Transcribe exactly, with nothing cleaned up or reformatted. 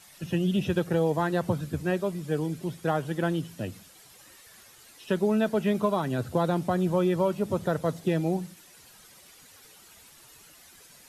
przyczynili się do kreowania pozytywnego wizerunku Straży Granicznej. Szczególne podziękowania składam pani wojewodzie podkarpackiemu